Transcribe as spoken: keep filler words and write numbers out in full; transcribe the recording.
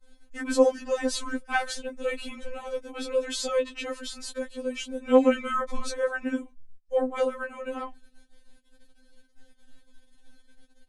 It was only by a sort of accident that I came to know that there was another side to Jefferson's speculation that nobody in Mariposa ever knew, or will ever know now.